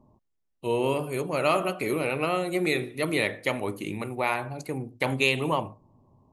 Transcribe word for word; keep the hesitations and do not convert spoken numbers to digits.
Ủa hiểu rồi đó, nó kiểu là nó, nó giống như giống như là trong mọi chuyện manh qua nó trong trong game đúng không?